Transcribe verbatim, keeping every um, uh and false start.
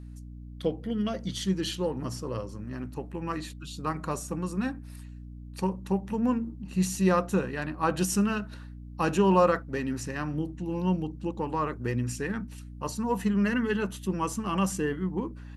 toplumla içli dışlı olması lazım. Yani toplumla içli dışlıdan kastımız ne? To- toplumun hissiyatı, yani acısını acı olarak benimseyen, mutluluğunu mutluluk olarak benimseyen, aslında o filmlerin böyle tutulmasının ana sebebi bu.